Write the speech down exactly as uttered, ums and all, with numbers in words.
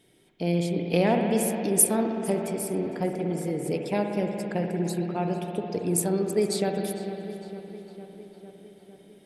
Eee, şimdi eğer biz insan kalitesini kalitemizi, zekâ kalit kalitemizi yukarıda tutup da insanımızı da içeride tut